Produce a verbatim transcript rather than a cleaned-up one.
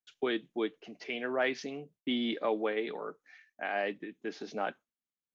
would would containerizing be a way, or uh, this is not